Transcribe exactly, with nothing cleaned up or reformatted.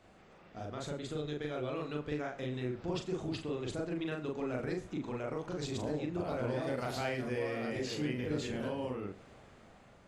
Además, ¿has visto dónde pega el balón? No pega en el poste justo donde está terminando con la red y con la roca que se está no, yendo para, para el gol. Es impresionante.